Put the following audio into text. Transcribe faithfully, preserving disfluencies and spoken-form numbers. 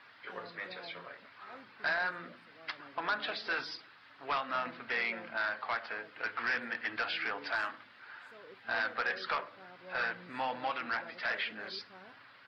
What is Manchester like? Um, well, Manchester's well known for being uh, quite a, a grim industrial town, uh, but it's got a more modern reputation as